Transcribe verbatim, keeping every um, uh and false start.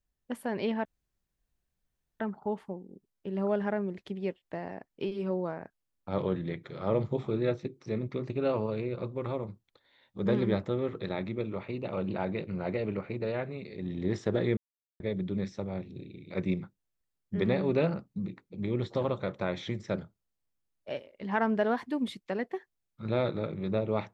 مثلا ايه هرم خوفو اللي هو الهرم الكبير ده؟ ايه هو؟ هقول لك، هرم خوفو دي يا ست زي ما انت قلت كده هو ايه اكبر هرم، وده اللي امم. بيعتبر العجيبه الوحيده او العجائب من العجائب الوحيده يعني اللي لسه باقيه من عجائب الدنيا السبعه القديمه. بناؤه امم. ده بي- بيقولوا استغرق بتاع عشرين سنه. الهرم ده لوحده مش التلاتة؟ لا لا ده لوحده.